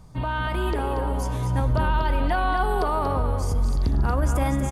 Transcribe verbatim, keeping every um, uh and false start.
Nobody knows, nobody knows. I was dancing.